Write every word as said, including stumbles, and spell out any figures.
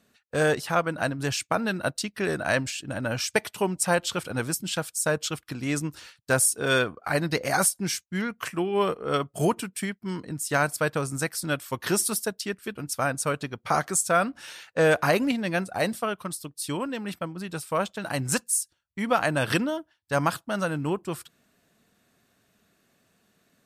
Äh, ich habe in einem sehr spannenden Artikel in einem in einer Spektrum-Zeitschrift, einer Wissenschaftszeitschrift gelesen, dass äh, eine der ersten Spülklo-Prototypen äh, ins Jahr zweitausendsechshundert vor Christus datiert wird, und zwar ins heutige Pakistan. Äh, eigentlich eine ganz einfache Konstruktion, nämlich man muss sich das vorstellen, ein Sitz über einer Rinne, da macht man seine Notdurft